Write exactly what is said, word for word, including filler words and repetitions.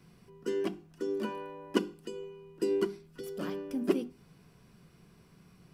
It's black and thick.